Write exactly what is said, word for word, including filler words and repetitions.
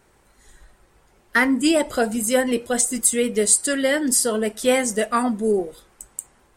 Andy approvisionne les prostituées de Stullen sur le Kiez de Hambourg.